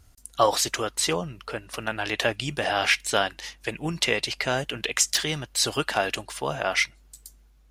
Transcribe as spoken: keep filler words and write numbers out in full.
Auch Situationen können von einer Lethargie beherrscht sein, wenn Untätigkeit und extreme Zurückhaltung vorherrschen.